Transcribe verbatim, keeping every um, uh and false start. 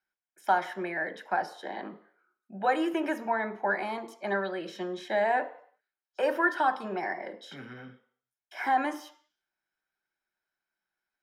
slash marriage question. What do you think is more important in a relationship? If we're talking marriage, mm-hmm. chemistry,